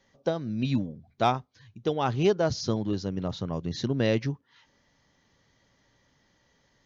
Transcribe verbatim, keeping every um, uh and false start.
nota mil, tá? Então, a redação do Exame Nacional do Ensino Médio